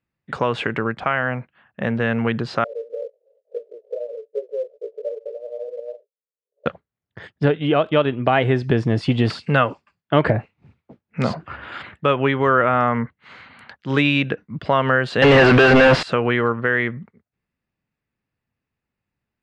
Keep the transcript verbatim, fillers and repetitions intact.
closer to retiring, and then we decided. So, so y'all y'all didn't buy his business. You just no. Okay. No, but we were um, lead plumbers in his business, so we were very